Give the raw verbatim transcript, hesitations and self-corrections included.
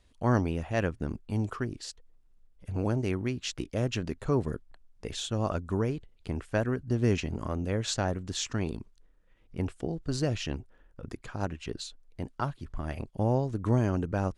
army ahead of them increased, and when they reached the edge of the covert, they saw a great Confederate division on their side of the stream, in full possession of the cottages and occupying all the ground about